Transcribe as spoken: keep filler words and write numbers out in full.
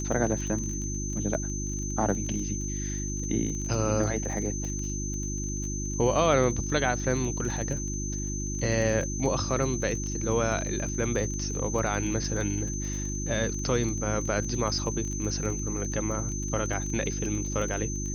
بتتفرج على افلام ولا لا؟ عربي انجليزي؟ ايه آه نوعية الحاجات؟ هو اه انا بتفرج على افلام من كل حاجه. آه مؤخرا بقت اللي هو الافلام بقت عباره عن مثلا آه تايم ب- بقضيه مع اصحابي، مثلا لما نتجمع نتفرج على نلاقي فيلم نتفرج عليه.